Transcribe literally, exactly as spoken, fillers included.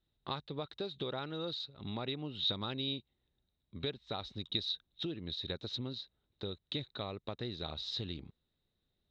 اَتھ وقتس دوران ٲس مریم الزمانی بِرژ آسنہٕ کِس ژوٗرمِس رٮ۪تس منٛز تہٕ کینٛہہ کال پتے زاس سلیٖم۔